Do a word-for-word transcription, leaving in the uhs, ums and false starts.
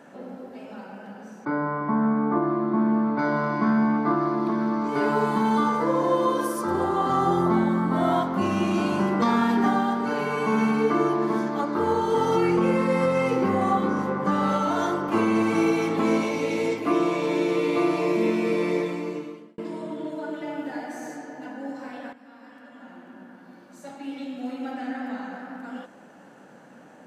Sa piling mo'y madarama